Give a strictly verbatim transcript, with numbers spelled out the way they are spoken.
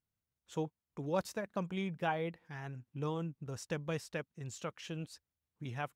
So to watch that complete guide and learn the step-by-step instructions, we have